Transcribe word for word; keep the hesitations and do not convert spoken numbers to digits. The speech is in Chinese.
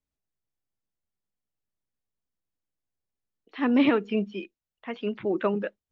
他没有经济，他挺普通的。